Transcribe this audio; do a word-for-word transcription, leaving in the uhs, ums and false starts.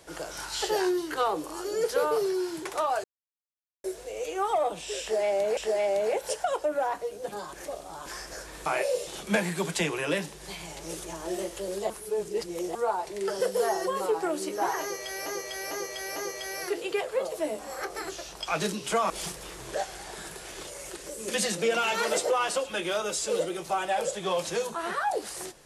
Come on, darling. Oh, you're say, say, it's all right now. Right, make a cup of tea, will you, Lynn? There we go, little left with it right in your bed. Why have you brought it back? Couldn't you get rid of it? I didn't try. Missus B and I are going to splice up, my girl, as soon as we can find a house to go to. A house?